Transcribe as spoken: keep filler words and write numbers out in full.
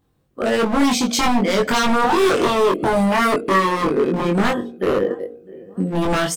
E, bu iş için e, Kanuni e, ünlü e, mimar, e, Mimar